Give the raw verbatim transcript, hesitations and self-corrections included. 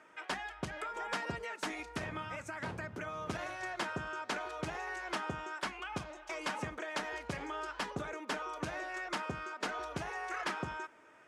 Como me daña el sistema, esa gata es problema, problema. Ella siempre es el tema, tú eres un problema, problema.